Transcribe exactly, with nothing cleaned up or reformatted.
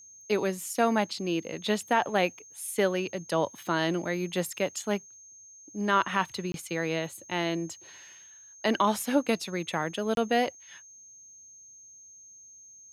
it was so much needed. Just that like silly adult fun where you just get to like not have to be serious and and also get to recharge a little bit.